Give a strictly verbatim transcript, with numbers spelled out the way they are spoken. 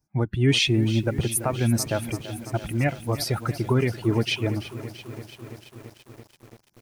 Вопиющая недопредставленность Африки, например, во всех категориях его членов.